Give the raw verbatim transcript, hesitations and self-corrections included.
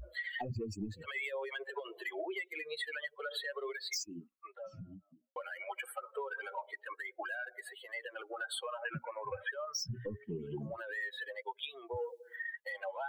Sí, sí, sí. Esta medida obviamente contribuye a que el inicio del año escolar sea progresivo. Sí. Bueno, hay muchos factores de la congestión vehicular que se generan en algunas zonas de la conurbación, okay. Como una de Serena y Coquimbo, en Ovalle.